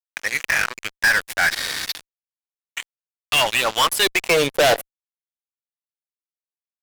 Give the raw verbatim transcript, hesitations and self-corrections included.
They have better fat. Oh yeah, once they became fat.